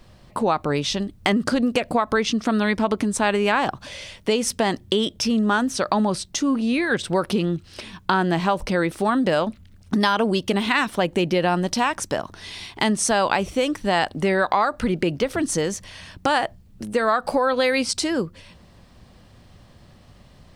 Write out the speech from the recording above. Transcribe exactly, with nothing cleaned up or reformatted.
cooperation and couldn't get cooperation from the Republican side of the aisle. They spent eighteen months or almost two years working on the health care reform bill, not a week and a half like they did on the tax bill. And so I think that there are pretty big differences, but there are corollaries too.